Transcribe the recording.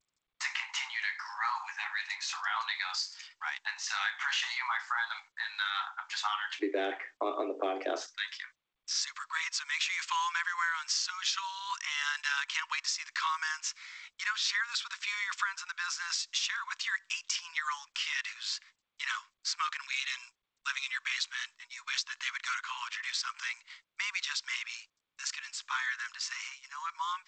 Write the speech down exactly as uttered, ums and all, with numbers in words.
to continue to grow with everything surrounding us. Right. And so I appreciate you, my friend, and uh, I'm just honored to be back on, on the podcast. Thank you. Super great. So make sure you follow him everywhere on social, and uh, can't wait to see the comments. You know, share this with a few of your friends in the business. Share it with your eighteen-year-old kid who's, you know, smoking weed and living in your basement, and you wish that they would go to college or do something. Maybe, just maybe, this could inspire them to say, hey, you know what, Mom?